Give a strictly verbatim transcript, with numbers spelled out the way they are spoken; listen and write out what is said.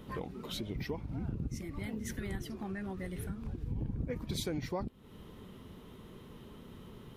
Donc c'est notre choix. Hein. S'il y a bien une discrimination quand même envers les femmes? Écoutez, c'est un choix.